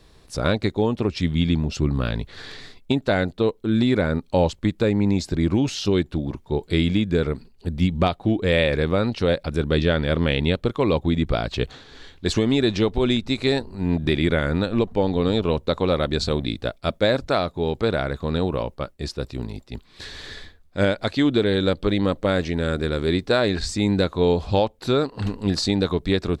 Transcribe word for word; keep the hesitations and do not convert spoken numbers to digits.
anche contro civili musulmani. Intanto l'Iran ospita i ministri russo e turco e i leader di Baku e Erevan, cioè Azerbaigian e Armenia, per colloqui di pace. Le sue mire geopolitiche dell'Iran lo pongono in rotta con l'Arabia Saudita, aperta a cooperare con Europa e Stati Uniti. Eh, a chiudere la prima pagina della Verità, il sindaco hot, il sindaco Pietro